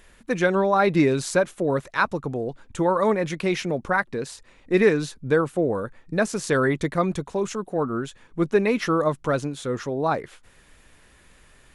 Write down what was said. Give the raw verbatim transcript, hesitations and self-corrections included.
The general ideas set forth applicable to our own educational practice, it is, therefore, necessary to come to closer quarters with the nature of present social life.